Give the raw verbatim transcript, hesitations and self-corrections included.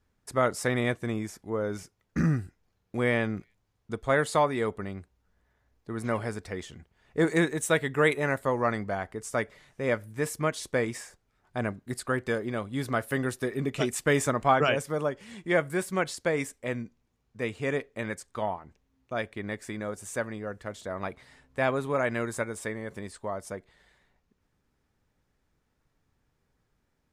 it's about Saint Anthony's was when the player saw the opening, there was no hesitation. It, it, it's like a great N F L running back. It's like they have this much space, and it's great to you know use my fingers to indicate space on a podcast, right. But like you have this much space, and they hit it, and it's gone. Like, and next thing you know, it's a seventy-yard touchdown. Like, that was what I noticed out of the Saint Anthony squad. It's like,